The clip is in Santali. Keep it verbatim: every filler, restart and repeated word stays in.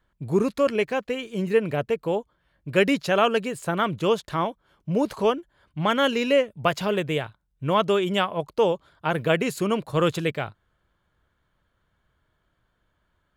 ᱜᱩᱨᱩᱛᱚᱨ ᱞᱮᱠᱟᱛᱮ, ᱤᱧᱨᱮᱱ ᱜᱟᱛᱮ ᱠᱚ ᱜᱟᱹᱰᱤ ᱪᱟᱞᱟᱣ ᱞᱟᱹᱜᱤᱫ ᱥᱟᱱᱟᱢ ᱡᱚᱥ ᱴᱷᱟᱶ ᱢᱩᱫᱽ ᱠᱷᱚᱱ ᱢᱟᱱᱟᱞᱤᱞᱮ ᱵᱟᱪᱷᱟᱣ ᱞᱮᱫᱮᱭᱟ ᱾ ᱱᱚᱶᱟ ᱫᱚ ᱤᱧᱟᱹᱜ ᱚᱠᱛᱚ ᱟᱨ ᱜᱟᱹᱰᱤ ᱥᱩᱱᱩᱢ ᱠᱷᱚᱨᱚᱪ ᱞᱮᱠᱟ ᱾